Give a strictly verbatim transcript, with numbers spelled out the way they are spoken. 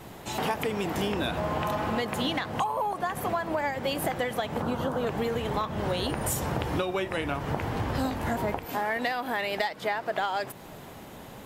Cafe Medina. Medina. Oh, that's the one where they said there's like usually a really long wait. No wait right now. Oh, perfect. I don't know, honey. That Japa dog.